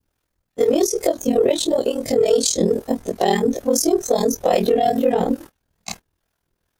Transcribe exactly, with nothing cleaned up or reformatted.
The music of the original incarnation of the band was influenced by Duran Duran.